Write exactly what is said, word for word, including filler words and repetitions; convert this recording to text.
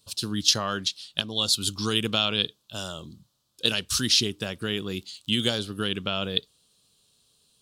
to recharge. M L S was great about it. Um, and I appreciate that greatly. You guys were great about it.